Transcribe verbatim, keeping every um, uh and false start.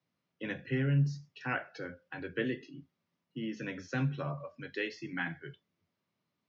In appearance, character, and ability, he is an exemplar of Madesi manhood.